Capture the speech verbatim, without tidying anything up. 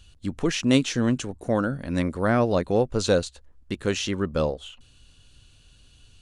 You push nature into a corner and then growl like all possessed because she rebels.